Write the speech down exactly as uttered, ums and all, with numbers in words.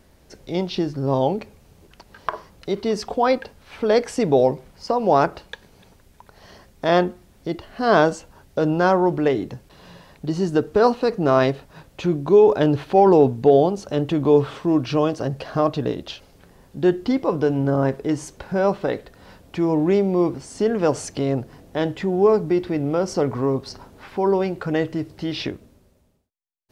inches long. It is quite flexible somewhat, and it has a narrow blade. This is the perfect knife to go and follow bones and to go through joints and cartilage. The tip of the knife is perfect to remove silver skin and to work between muscle groups following connective tissue.